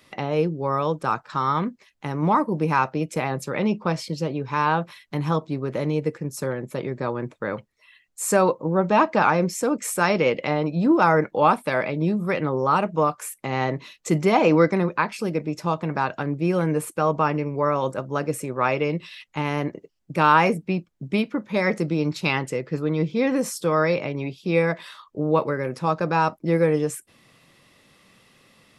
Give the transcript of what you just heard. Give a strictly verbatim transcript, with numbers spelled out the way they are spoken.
a world dot com, and Mark will be happy to answer any questions that you have and help you with any of the concerns that you're going through. So, Rebecca, I am so excited, and you are an author and you've written a lot of books. And today we're going to actually going to be talking about unveiling the spellbinding world of legacy writing. And guys, be be prepared to be enchanted, because when you hear this story and you hear what we're going to talk about, you're going to just